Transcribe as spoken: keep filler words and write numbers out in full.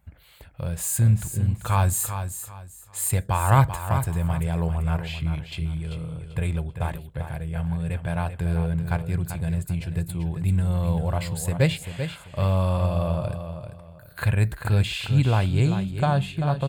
sunt un caz separat față de Maria Lomănar și cei trei lăutari pe care i-am reperat în cartierul țigănesc din județul, din orașul Sebeș. Cred că și la ei, ca și la toată